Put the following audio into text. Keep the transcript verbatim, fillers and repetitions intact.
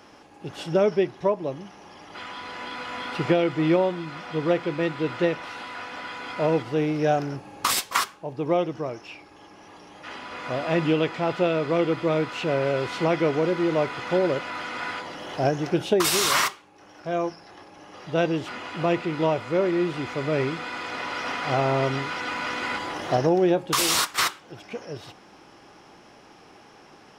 It's no big problem to go beyond the recommended depth of the um, of the rotor broach, uh, annular cutter, rotor broach, uh, slugger, whatever you like to call it. And you can see here how that is making life very easy for me. Um, and all we have to do is, is